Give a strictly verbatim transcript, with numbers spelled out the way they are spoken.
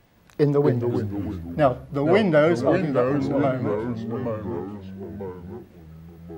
in the windows. In the windows. Now, the now, windows, the windows, I think that was the moment.